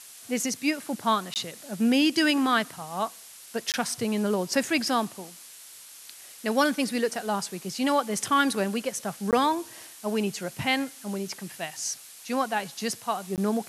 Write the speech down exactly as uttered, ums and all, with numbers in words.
There's this beautiful partnership of me doing my part, but trusting in the Lord. So, for example, you know, one of the things we looked at last week is, you know what, there's times when we get stuff wrong and we need to repent and we need to confess. Do you know what? That is just part of your normal